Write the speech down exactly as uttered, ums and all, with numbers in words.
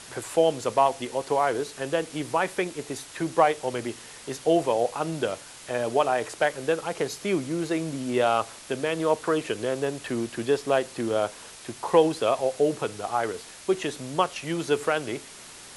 performs about the auto-iris, and then if I think it is too bright or maybe it's over or under uh, what I expect, and then I can still using the uh, the manual operation and then to, to just like to, uh, to close or open the iris, which is much user-friendly